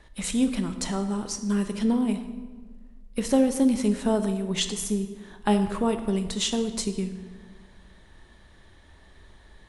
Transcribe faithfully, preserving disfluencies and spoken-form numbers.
If you cannot tell that, neither can I. If there is anything further you wish to see, I am quite willing to show it to you.